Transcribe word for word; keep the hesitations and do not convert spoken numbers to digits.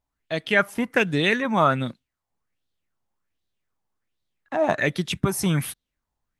É que a fita dele, mano, é, é que tipo assim.